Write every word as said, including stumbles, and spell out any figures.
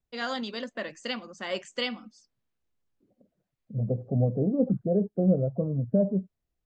llegado a niveles, pero extremos, o sea, extremos. Bueno, pues como te digo, si quieres, puedes hablar con los muchachos